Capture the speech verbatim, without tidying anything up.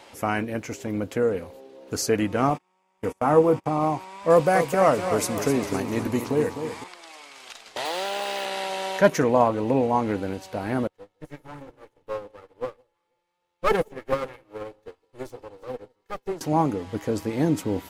find interesting material. The city dump, your firewood pile, or a backyard where some trees might need to be cleared. Cut your log a little longer than its diameter. But if you're going to use a little later, cut these longer because the ends will